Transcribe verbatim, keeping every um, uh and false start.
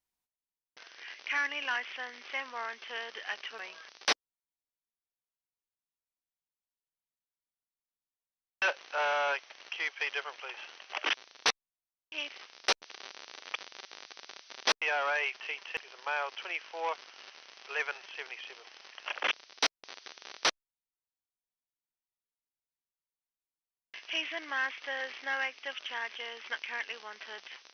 Currently licensed and warranted at towing. Uh, Q P different, please. Yes. P R A T T is a male, twenty-four, eleven seventy-seven. He's in Masters, no active charges, not currently wanted.